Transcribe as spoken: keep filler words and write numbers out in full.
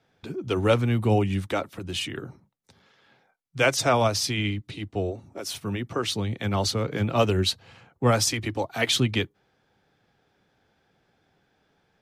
the revenue goal you've got for this year. That's how I see people, that's for me personally, and also in others, where I see people actually get